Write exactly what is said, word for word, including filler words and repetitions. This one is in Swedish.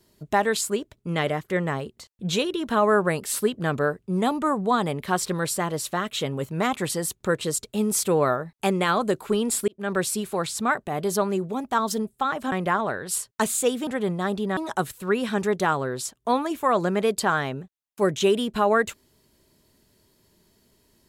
Better sleep night after night. J D Power ranks Sleep Number number one in customer satisfaction with mattresses purchased in-store. And now the Queen Sleep Number C four Smart Bed is only one thousand five hundred dollars. A saving one hundred ninety-nine dollars of three hundred dollars. Only for a limited time. For J D Power...